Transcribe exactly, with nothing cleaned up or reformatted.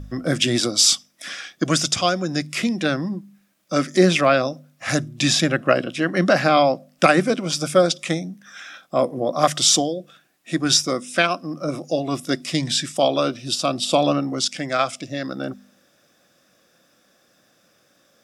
of Jesus. It was the time when the kingdom of Israel had disintegrated. Do you remember how David was the first king? Uh, well, after Saul, he was the fountain of all of the kings who followed. His son Solomon was king after him, and then